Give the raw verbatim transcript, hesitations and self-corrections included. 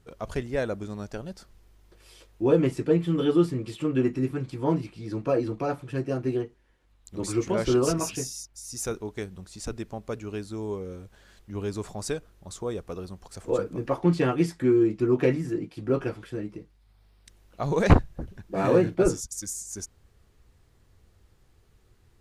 Après, l'I A, elle a besoin d'Internet. Ouais, mais c'est pas une question de réseau, c'est une question de les téléphones qu'ils vendent, ils ont pas, ils ont pas la fonctionnalité intégrée. Donc Donc si je tu pense que ça l'achètes, devrait si, si- marcher. si- si ça, ok, donc si ça dépend pas du réseau, euh, du réseau français, en soi, il n'y a pas de raison pour que ça Ouais, fonctionne mais pas. par contre, il y a un risque qu'ils te localisent et qu'ils bloquent la fonctionnalité. Ah ouais? Bah ouais, ils Ah, peuvent. c'est c'est- c'est